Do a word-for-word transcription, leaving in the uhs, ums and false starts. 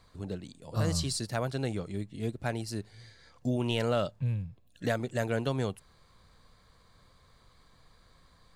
离婚的理由，但是其实台湾真的有有有一个判例是五年了，嗯，两两个人都没有。